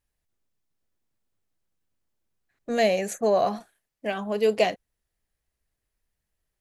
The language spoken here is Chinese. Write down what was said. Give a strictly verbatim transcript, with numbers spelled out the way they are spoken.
没错，然后就感